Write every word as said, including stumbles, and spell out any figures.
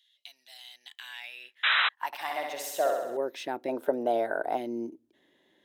And then I I kind of just start workshopping from there. And